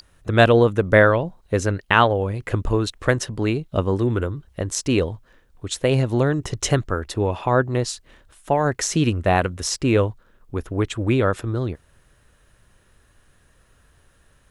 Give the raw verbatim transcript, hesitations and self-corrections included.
The metal of the barrel is an alloy composed principally of aluminum and steel, which they have learned to temper to a hardness far exceeding that of the steel with which we are familiar.